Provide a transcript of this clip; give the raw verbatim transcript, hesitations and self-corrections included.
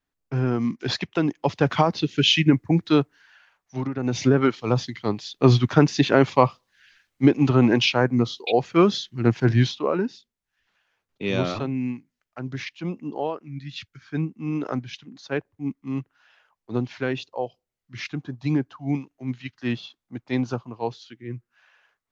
Ähm, es gibt dann auf der Karte verschiedene Punkte, wo du dann das Level verlassen kannst. Also du kannst nicht einfach mittendrin entscheiden, dass du aufhörst, weil dann verlierst du alles. Du musst Ja. dann an bestimmten Orten dich befinden, an bestimmten Zeitpunkten und dann vielleicht auch bestimmte Dinge tun, um wirklich mit den Sachen rauszugehen.